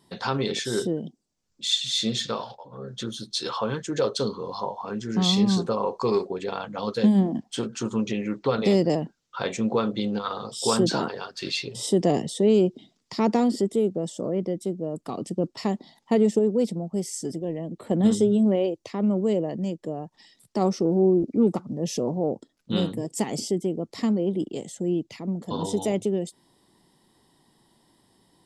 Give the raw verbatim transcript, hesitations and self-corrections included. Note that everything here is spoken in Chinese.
他们也是行驶到，就是好像就叫郑和号，好像就是行驶到各个国家，然后在这这中间就锻炼海军官兵啊、观察呀这些。是的，所以他当时这个所谓的这个搞这个判，他就说为什么会死这个人，可能是因为他们为了那个到时候入港的时候。那个展示这个潘伟礼，所以他们可能是在这个